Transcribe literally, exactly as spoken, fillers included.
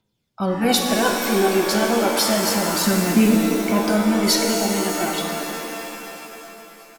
Al vespre, finalitzada l'absència del seu marit, retorna discretament a casa.